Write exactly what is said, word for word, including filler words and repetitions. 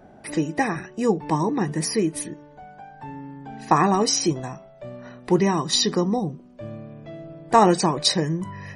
肥大又饱满的穗子。法老醒了，不料是个梦。到了早晨，